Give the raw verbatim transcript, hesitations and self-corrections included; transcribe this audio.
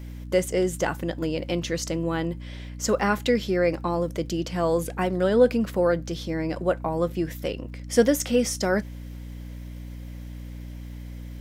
This is definitely an interesting one. So after hearing all of the details, I'm really looking forward to hearing what all of you think. So this case starts